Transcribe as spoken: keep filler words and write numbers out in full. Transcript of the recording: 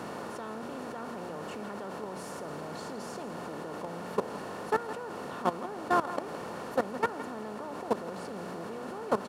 章，第四章很有趣，它叫做什么是幸福的工作。所以他就讨论到，哎，怎样才能够获得幸福？比如说，有